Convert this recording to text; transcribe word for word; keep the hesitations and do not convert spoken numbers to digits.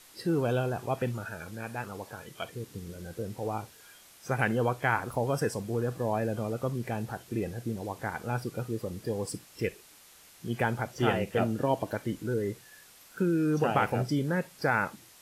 ชื่อไว้แล้วแหละว่าเป็นมหาอำนาจด้านอวกาศอีกประเทศหนึ่งแล้วนะเติ้ลเพราะว่าสถานีอวกาศเขาก็เสร็จสมบูรณ์เรียบร้อยแล้วเนาะแล้วก็มีการผลัดเปลี่ยนนักบินอวกาศล่าสุดก็คือสวนโจสิบเจ็ดมีการผลัดเปลี่ยนเป็นรอบปกติเลยคือบทบาทของจีนน่าจะ